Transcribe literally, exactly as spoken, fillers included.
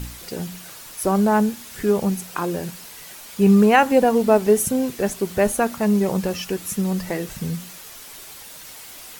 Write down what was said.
sondern für uns alle. Je mehr wir darüber wissen, desto besser können wir unterstützen und helfen.